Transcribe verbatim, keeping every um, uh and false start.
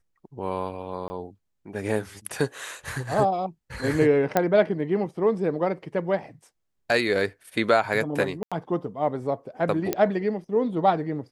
واو، ده جامد. اه اه، لان خلي بالك ان جيم اوف ثرونز هي مجرد كتاب واحد. ايوه ايوه، في بقى حاجات هم تانية. مجموعه كتب، اه بالظبط، طب قبل قبل جيم اوف ثرونز وبعد جيم اوف